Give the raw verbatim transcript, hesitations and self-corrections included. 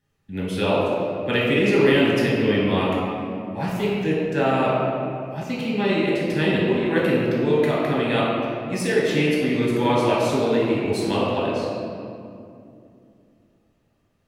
in themselves. But if it is around the ten billion mark, I think that uh, I think he may entertain it. What do you reckon with the World Cup coming up? Is there a chance we lose guys like Suaalii or some other players?